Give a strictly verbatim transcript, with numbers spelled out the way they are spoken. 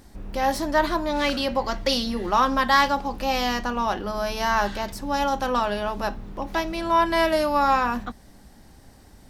แกฉันจะทำยังไงดีปกติอยู่รอดมาได้ก็เพราะแกตลอดเลยอ่ะแกช่วยเราตลอดเลยเราแบบไปไม่รอดแน่เลยว่ะ